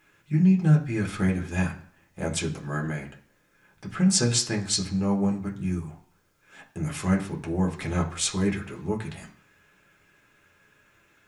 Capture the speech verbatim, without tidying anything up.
"You need not be afraid of that," answered the mermaid. "The princess thinks of no one but you, and the frightful dwarf cannot persuade her to look at him."